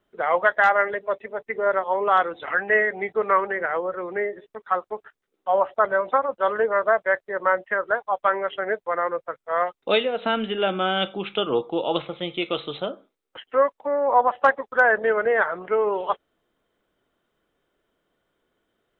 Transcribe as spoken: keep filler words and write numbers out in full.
घाउका कारणले पछि पछि गएर औँलाहरू झड्ने, निको नहुने घाउहरू हुने यस्तो खालको अवस्था ल्याउँछ र जसले गर्दा व्यक्ति मान्छेहरूलाई अपाङ्ग समेत बनाउन सक्छ। अहिले अछाम जिल्लामा कुष्ठरोगको अवस्था चाहिँ के कस्तो छ? कुष्ठरोगको अवस्थाको कुरा हेर्ने भने हाम्रो